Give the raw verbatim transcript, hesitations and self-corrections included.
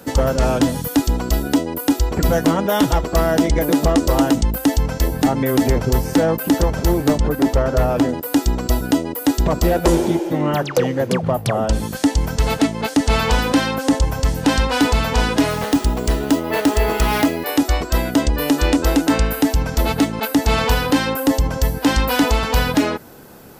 caralho. Se pegando a rapariga do papai. Ah, meu Deus do céu, que confusão foi do caralho. Passei a noite com a quenga do papai.